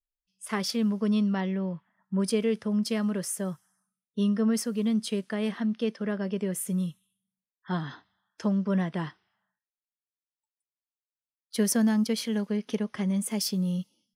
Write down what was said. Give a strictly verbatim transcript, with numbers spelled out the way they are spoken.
사실무근인 말로 무죄를 동지함으로써 임금을 속이는 죄가에 함께 돌아가게 되었으니 아, 통분하다. 조선왕조실록을 기록하는 사신이